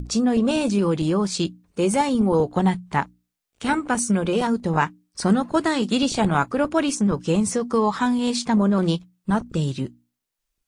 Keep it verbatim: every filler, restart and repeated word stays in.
地のイメージを利用し、デザインを行った。キャンパスのレイアウトは、その古代ギリシャのアクロポリスの原則を反映したものになっている。